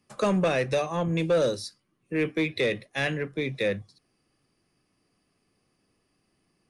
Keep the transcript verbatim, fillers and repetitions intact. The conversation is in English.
Come by the omnibus, he repeated and repeated.